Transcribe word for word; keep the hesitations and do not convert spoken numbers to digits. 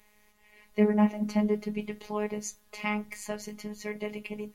They were not intended to be deployed as tank substitutes or dedicated